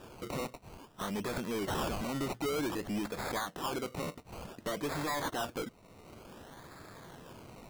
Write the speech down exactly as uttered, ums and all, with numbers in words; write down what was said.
pump. Um, it doesn't really sound as good as if you use the flat part of the pump, but this is all stuff that